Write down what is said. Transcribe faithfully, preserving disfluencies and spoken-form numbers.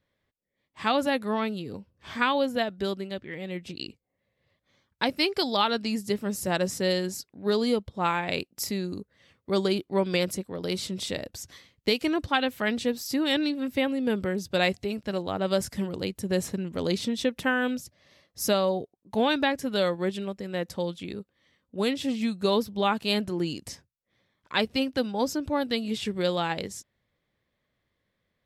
How is that growing you? How is that building up your energy? I think a lot of these different statuses really apply to relate romantic relationships. They can apply to friendships too, and even family members, but I think that a lot of us can relate to this in relationship terms. So going back to the original thing that I told you, when should you ghost, block, and delete? I think the most important thing you should realize